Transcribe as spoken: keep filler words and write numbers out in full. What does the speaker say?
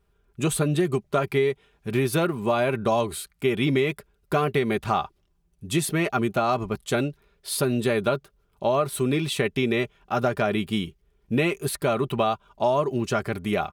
جو سنجے گپتا کے reservoir dogs کے ریمیک کانٹے میں تھا، جس میں امیتابھ بچن، سنجے دت اور سنیل شیٹی نے اداکاری کی، نے اس کا رتبہ اور اونچا کر دیا۔